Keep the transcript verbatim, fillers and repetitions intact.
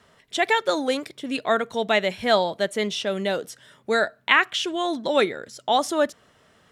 Check out the link to the article by The Hill that's in show notes, where actual lawyers also